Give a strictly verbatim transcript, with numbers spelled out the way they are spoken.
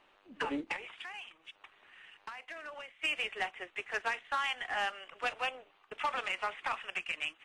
That's very strange. I don't always see these letters because I sign, um, when, when the problem is, I'll start from the beginning.